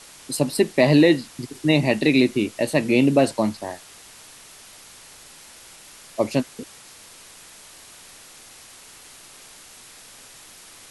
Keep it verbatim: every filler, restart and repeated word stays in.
तो सबसे पहले जिसने हैट्रिक ली थी ऐसा गेंदबाज कौन सा है? ऑप्शन।